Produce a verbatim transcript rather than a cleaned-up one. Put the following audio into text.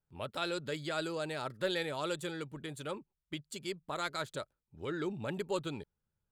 మతాలు, దెయ్యాలు అనే అర్థంలేని ఆలోచనలు పుట్టించడం పిచ్చికి పరాకాష్ట, వొళ్ళు మండిపోతుంది.